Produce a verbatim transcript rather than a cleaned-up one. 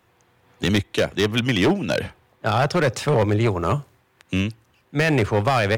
Det är mycket. Det är väl miljoner? Ja, jag tror det är två miljoner. Mm. Människor varje vecka